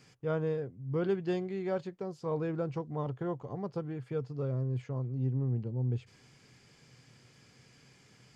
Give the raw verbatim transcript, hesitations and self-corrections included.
Yani böyle bir dengeyi gerçekten sağlayabilen çok marka yok ama tabii fiyatı da yani şu an yirmi milyon on beş